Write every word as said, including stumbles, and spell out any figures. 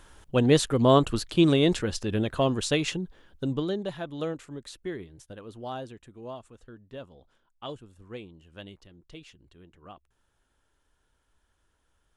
When Miss Grammont was keenly interested in a conversation, then Belinda had learnt from experience that it was wiser to go off with her devil out of the range of any temptation to interrupt.